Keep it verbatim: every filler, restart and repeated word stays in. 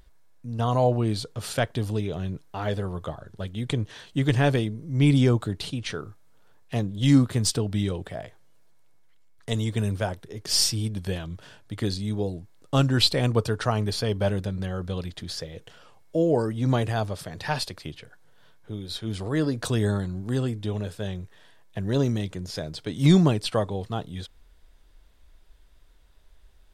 not always effectively in either regard. Like you can you can have a mediocre teacher and you can still be okay. And you can in fact exceed them because you will understand what they're trying to say better than their ability to say it. Or you might have a fantastic teacher who's who's really clear and really doing a thing and really making sense, but you might struggle, not you